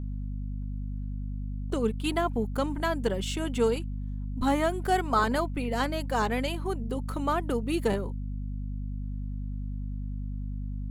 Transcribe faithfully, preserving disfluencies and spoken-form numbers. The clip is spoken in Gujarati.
તુર્કીના ભૂકંપના દૃશ્યો જોઈ ભયંકર માનવ પીડાને કારણે હું દુઃખમાં ડૂબી ગયો.